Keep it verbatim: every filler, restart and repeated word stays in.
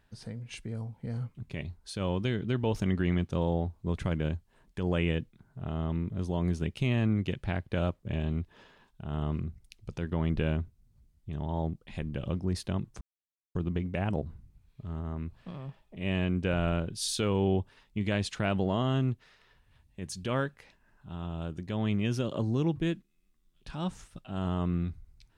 The same spiel, yeah. Okay, so they're they're both in agreement. They'll they'll try to delay it um, as long as they can, get packed up, and um, but they're going to, you know, all head to Ugly Stump for the big battle. Um, oh. And uh, so you guys travel on. It's dark. Uh, the going is a, a little bit tough. Um,